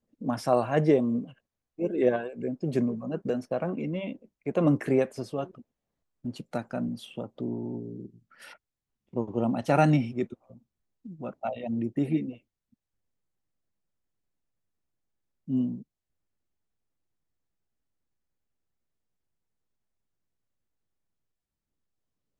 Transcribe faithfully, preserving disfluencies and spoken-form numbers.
masalah aja yang ya, dan itu jenuh banget. Dan sekarang ini kita meng-create sesuatu, menciptakan suatu program acara nih gitu buat tayang di T V nih. Hmm.